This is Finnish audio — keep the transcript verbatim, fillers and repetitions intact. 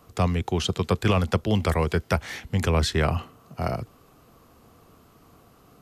tammikuussa tuota tilannetta puntaroit, että minkälaisia ää,